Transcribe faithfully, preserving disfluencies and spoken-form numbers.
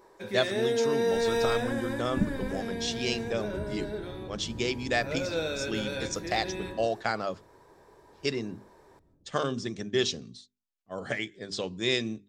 Definitely true. Most of the time when you're done with the woman, she ain't done with you. Once she gave you that piece of the sleeve, it's attached with all kind of hidden terms and conditions. All right. And so then